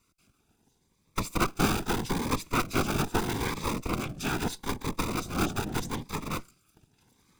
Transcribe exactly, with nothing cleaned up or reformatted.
Es tracta de causar les platges o de fer relleus entre mitgeres al totes les dues bandes del carrer.